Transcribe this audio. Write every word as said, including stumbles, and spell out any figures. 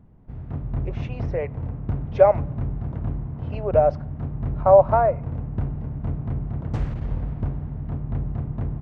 If she said, "Jump," he would ask, "How high?"